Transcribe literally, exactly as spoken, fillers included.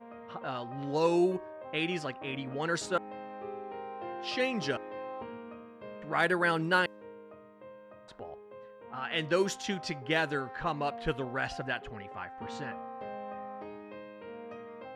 uh, low eighties, like eighty-one or so. Changeup, right around nine. Ball. Uh, and those two together come up to the rest of that twenty-five percent.